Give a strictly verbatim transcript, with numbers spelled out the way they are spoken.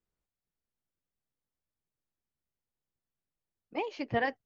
ماشي تلات.